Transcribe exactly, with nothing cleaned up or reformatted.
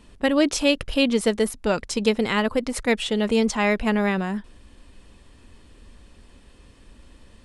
but it would take pages of this book to give an adequate description of the entire panorama.